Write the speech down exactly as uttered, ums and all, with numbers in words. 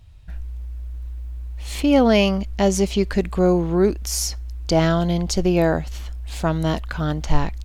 feeling as if you could grow roots down into the earth from that contact.